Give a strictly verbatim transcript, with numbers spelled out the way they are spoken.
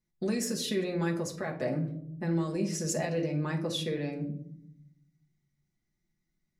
Lisa's shooting, Michael's prepping. And while Lisa's editing, Michael's shooting.